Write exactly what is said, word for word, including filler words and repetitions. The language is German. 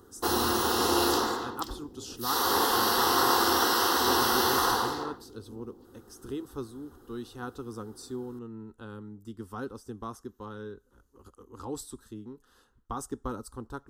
ist ein absolutes Schlagwort. Es wurde extrem versucht, durch härtere Sanktionen ähm, die Gewalt aus dem Basketball rauszukriegen. Basketball als Kontakt